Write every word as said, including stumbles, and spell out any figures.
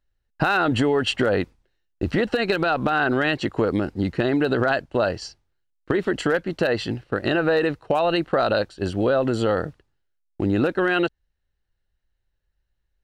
Hi, I'm George Strait. If you're thinking about buying ranch equipment, you came to the right place. Priefert's reputation for innovative quality products is well deserved. When you look around the